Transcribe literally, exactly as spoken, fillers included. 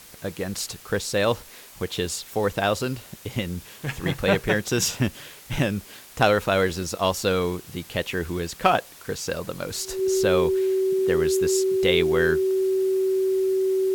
against Chris Sale, which is four thousand in three plate appearances. And Tyler Flowers is also the catcher who has caught Chris Sale the most. So there was this day where